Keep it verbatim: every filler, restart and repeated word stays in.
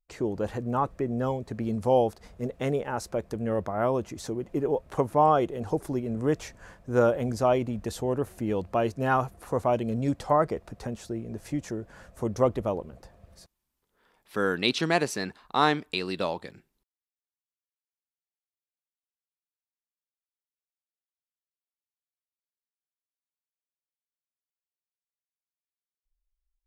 molecule that had not been known to be involved in any aspect of neurobiology. So it, it will provide and hopefully enrich the anxiety disorder field by now providing a new target potentially in the future for drug development. For Nature Medicine, I'm Ailey Dolgan.